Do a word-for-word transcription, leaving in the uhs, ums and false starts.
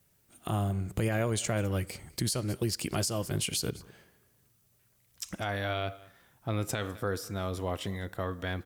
Um, but yeah, I always try to like do something to at least keep myself interested. I, uh, I'm the type of person that was watching a cover band